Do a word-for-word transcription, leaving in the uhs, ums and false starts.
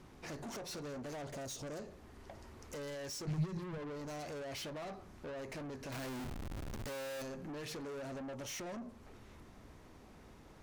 waxay ku qabsadeen dagaalkaas hore ee saldhigyadii waaweynaa ee al-shabaab oo ay ka mid tahay meesha la yidhaahdo Madashoon